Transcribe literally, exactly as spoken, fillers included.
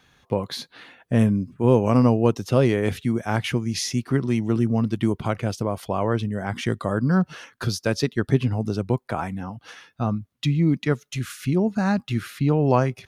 books. And whoa, I don't know what to tell you. If you actually secretly really wanted to do a podcast about flowers and you're actually a gardener, because that's it, you're pigeonholed as a book guy now. Um, do you do you, have, do you feel that? Do you feel like